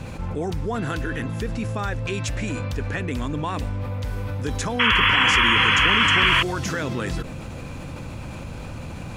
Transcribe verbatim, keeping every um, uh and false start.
or one hundred fifty-five H P depending on the model. The towing capacity of the twenty twenty-four Trailblazer